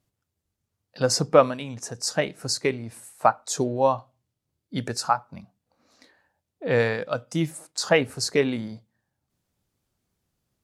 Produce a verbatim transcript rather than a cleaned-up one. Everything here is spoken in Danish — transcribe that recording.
Eller så bør man egentlig tage tre forskellige faktorer i betragtning. Øh, og de tre forskellige